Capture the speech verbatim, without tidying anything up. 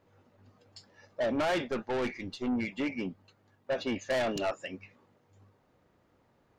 That made the boy continue digging, but he found nothing.